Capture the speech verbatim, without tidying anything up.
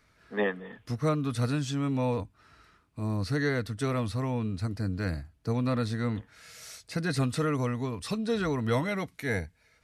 네네. 북한도 자존심은 뭐, 어, 세계 둘째가라면 서러운 상태인데, 더군다나 지금 네. 체제 전체를 걸고 선제적으로 명예롭게